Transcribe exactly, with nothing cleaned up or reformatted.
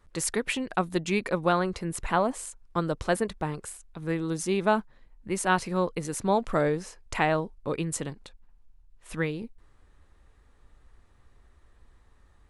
Description of the Duke of Wellington's palace on the pleasant banks of the Lusiva. This article is a small prose, tale, or incident. three.